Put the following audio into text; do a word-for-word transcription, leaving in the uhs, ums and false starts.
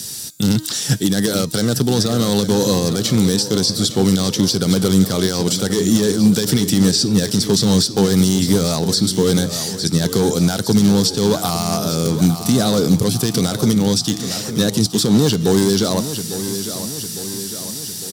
Mm. Inak pre mňa to bolo zaujímavé, lebo uh, väčšinu miest, ktoré si tu spomínal, či už teda Medellín, Cali, alebo čo tak je definitívne nejakým spôsobom spojených, uh, alebo sú spojené s nejakou narkominulosťou a uh, ty ale proti tejto narkominulosti nejakým spôsobom nie, že bojuješ, ale